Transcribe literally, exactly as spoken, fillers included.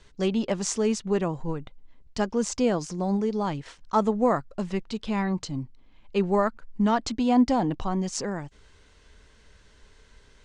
Lady Eversleigh's Widowhood, Douglas Dale's Lonely Life, are the work of Victor Carrington, a work not to be undone upon this earth.